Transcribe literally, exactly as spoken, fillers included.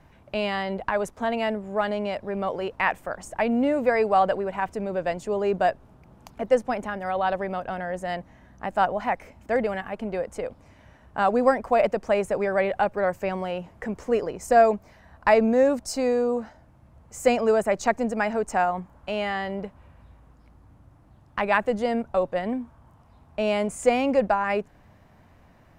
and I was planning on running it remotely at first. I knew very well that we would have to move eventually, but at this point in time there were a lot of remote owners, and I thought, well heck, if they're doing it, I can do it too. Uh, we weren't quite at the place that we were ready to uproot our family completely. So I moved to Saint Louis, I checked into my hotel, and I got the gym open, and saying goodbye